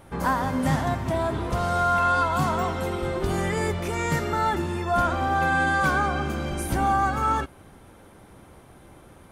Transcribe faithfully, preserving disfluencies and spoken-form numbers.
あなたもぬくもりを